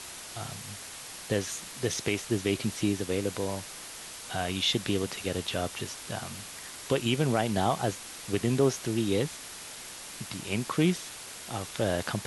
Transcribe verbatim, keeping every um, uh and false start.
um, there's the space, there's vacancies available. Uh, you should be able to get a job. Just, um, but even right now, as within those three years, the increase of uh, companies